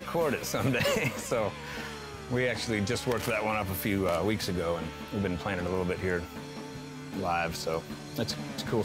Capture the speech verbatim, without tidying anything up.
record it someday. So we actually just worked that one up a few uh, weeks ago, and we've been playing it a little bit here live. So that's, that's cool.